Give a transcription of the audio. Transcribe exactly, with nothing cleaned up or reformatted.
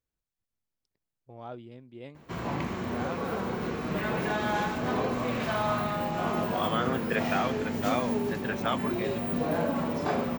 Oh, ah, bien, bien. No, mano, estresado, estresado, estresado porque